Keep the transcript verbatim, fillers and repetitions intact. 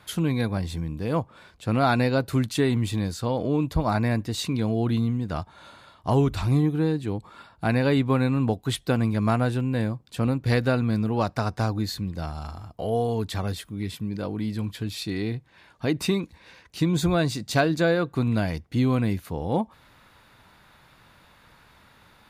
수능에 관심인데요. 저는 아내가 둘째 임신해서 온통 아내한테 신경 올인입니다. 아우 당연히 그래야죠. 아내가 이번에는 먹고 싶다는 게 많아졌네요. 저는 배달맨으로 왔다 갔다 하고 있습니다. 오 잘하시고 계십니다. 우리 이종철 씨 화이팅. 김승환 씨 잘 자요 굿나잇 비 원 에이 포.